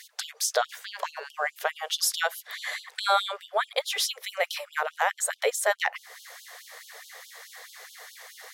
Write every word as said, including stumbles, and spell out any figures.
type stuff, boring financial stuff. Um, but one interesting thing that came out of that is that they said that